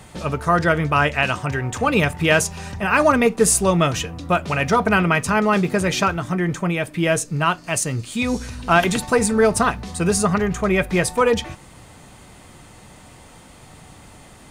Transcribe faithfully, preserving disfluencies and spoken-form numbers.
of a car driving by at one hundred twenty F P S, and I want to make this slow motion. But when I drop it onto my timeline, because I shot in one hundred twenty F P S, not S N Q, uh, it just plays in real time. So this is one hundred twenty F P S footage.